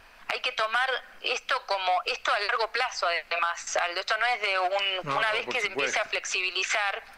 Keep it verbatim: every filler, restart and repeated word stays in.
hay que tomar esto como esto a largo plazo, además, Aldo. Esto no es de un, no, una no, vez que se empiece a flexibilizar,